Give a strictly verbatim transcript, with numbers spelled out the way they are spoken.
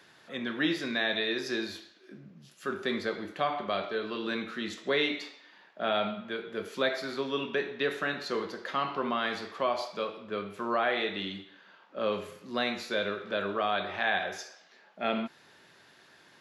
And the reason that is, is for things that we've talked about. They're a little increased weight. Um, the, the flex is a little bit different, so it's a compromise across the, the variety of lengths that a, that a rod has. Um,